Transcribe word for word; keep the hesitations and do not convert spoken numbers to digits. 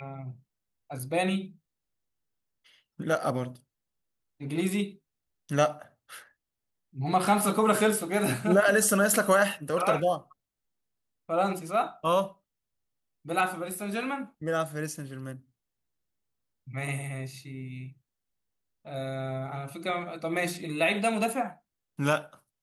آه، اسباني. لا برضه. انجليزي. لا. هما الخمسه الكبرى خلصوا كده. لا لسه ناقص لك واحد، انت قلت آه، اربعه. فرنسي صح. اه. بيلعب في باريس سان جيرمان. بيلعب في باريس سان جيرمان. ماشي. آه على فكره، طب ماشي، اللعيب ده مدافع. لا.